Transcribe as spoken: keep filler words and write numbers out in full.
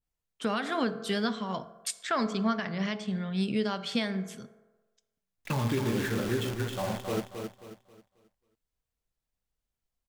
主要是我觉得好，这种情况感觉还挺容易遇到骗子。哦，对对是的，尤其是小和和和和